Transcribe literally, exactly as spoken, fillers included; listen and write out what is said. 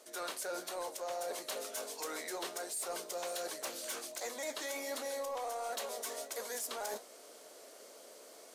Don't tell nobody, hurry up my somebody. Anything you may want, if it's mine.